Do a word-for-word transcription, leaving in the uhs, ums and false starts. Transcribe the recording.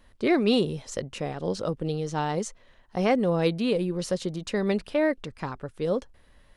"Dear me," said Traddles, opening his eyes. "I had no idea you were such a determined character, Copperfield."